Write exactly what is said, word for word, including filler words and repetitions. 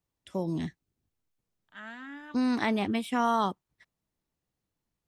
ธงอะอ่าอืมอันเนี้ยไม่ชอบ